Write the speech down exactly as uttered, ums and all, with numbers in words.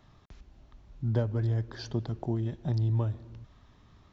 добряк что такое аниме